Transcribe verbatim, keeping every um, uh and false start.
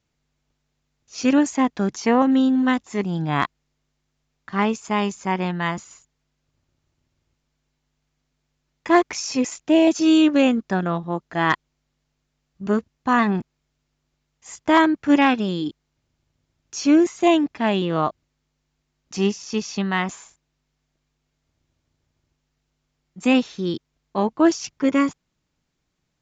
城里町民祭りが開催されます。各種ステージイベントのほか、物販、スタンプラリー、抽選会を実施します。ぜひお越しください。